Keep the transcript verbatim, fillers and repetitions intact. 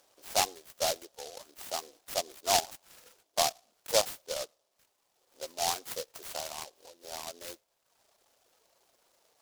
some is valuable and some some is not. But just the the mindset to say, oh, well, yeah, I need